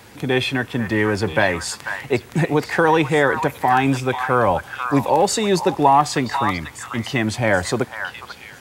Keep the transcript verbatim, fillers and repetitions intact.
conditioner can do as a base. It, with curly hair, it defines the curl. We've also used the glossing cream in Kim's hair. So the